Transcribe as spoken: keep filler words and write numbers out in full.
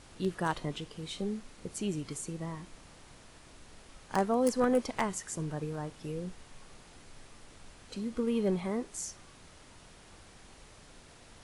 You've got an education. It's easy to see that. I've always wanted to ask somebody like you. Do you believe in hence?